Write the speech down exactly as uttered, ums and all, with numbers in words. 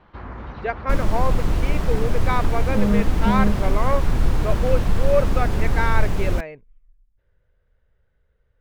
जखन हम ठीक हुनका बगलमे ठाढ़ छलहुँ तऽ ओ जोरसँ ढेकार केलनि।